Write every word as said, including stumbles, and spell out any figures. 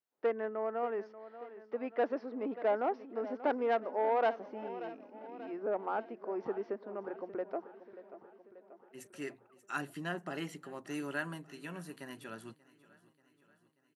telenovelas. Te ubicas esos mexicanos, donde se están mirando horas así, y es dramático, y se dice su nombre completo. Es que al final parece, como te digo, realmente yo no sé qué han hecho las últimas.